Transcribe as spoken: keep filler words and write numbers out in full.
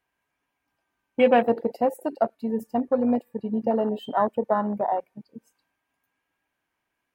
Hierbei wird getestet, ob dieses Tempolimit für die niederländischen Autobahnen geeignet ist.